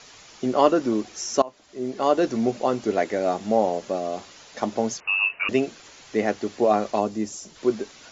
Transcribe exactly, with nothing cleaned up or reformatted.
in order to solve, in order to move on to like a more of a kampung, I think they have to put on all this, put the,